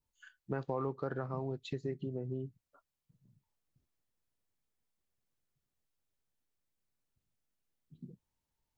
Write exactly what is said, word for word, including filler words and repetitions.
मैं फॉलो कर रहा हूँ अच्छे से कि नहीं।